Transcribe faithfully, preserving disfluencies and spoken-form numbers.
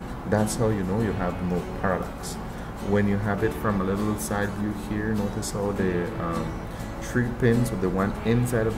That's how you know you have the mode parallax. When you have it from a little side view here, notice how the um, three pins with the one inside of